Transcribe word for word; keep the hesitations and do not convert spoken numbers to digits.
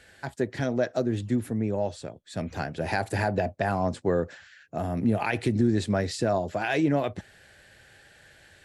have to kind of let others do for me also. Sometimes I have to have that balance where, um, you know, I can do this myself. I, you know,